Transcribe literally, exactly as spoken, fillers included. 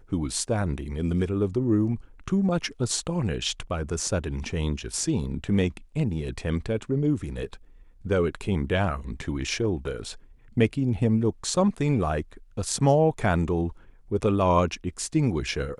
who was standing in the middle of the room, too much astonished by the sudden change of scene to make any attempt at removing it, though it came down to his shoulders, making him look something like a small candle with a large extinguisher